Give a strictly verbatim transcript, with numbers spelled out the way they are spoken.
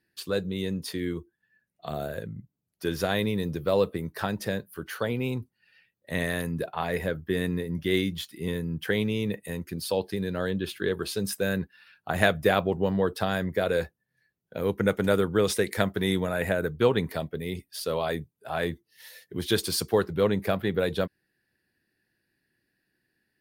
led me into um, designing and developing content for training. And I have been engaged in training and consulting in our industry ever since then. I have dabbled one more time, got to open up another real estate company when I had a building company. So I, I, it was just to support the building company, but I jumped